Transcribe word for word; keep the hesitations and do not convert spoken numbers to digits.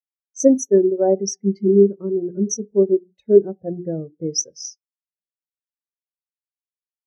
Since then, the ride has continued on an unsupported turn-up-and-go basis.